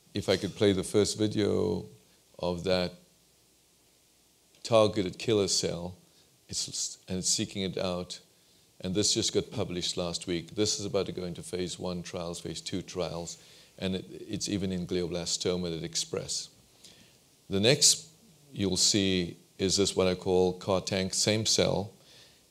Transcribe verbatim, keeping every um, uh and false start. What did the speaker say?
if I could play the first video of that targeted killer cell, it's, and it's seeking it out. And this just got published last week. This is about to go into phase one trials, phase two trials, and it, it's even in glioblastoma that express. The next you'll see is this what I call CAR tank, same cell,